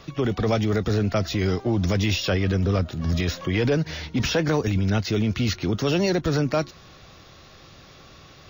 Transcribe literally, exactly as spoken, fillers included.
który prowadził reprezentację U dwadzieścia jeden do lat dwudziestu jeden i przegrał eliminacje olimpijskie. Utworzenie reprezentacji